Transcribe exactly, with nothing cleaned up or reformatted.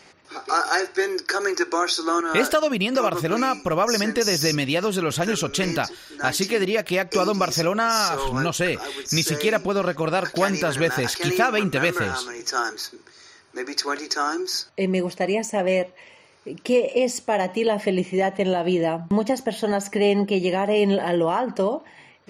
He estado viniendo a Barcelona probablemente desde mediados de los años ochenta, así que diría que he actuado en Barcelona, no sé, ni siquiera puedo recordar cuántas veces, quizá veinte veces. Eh, me gustaría saber qué es para ti la felicidad en la vida. Muchas personas creen que llegar en, a lo alto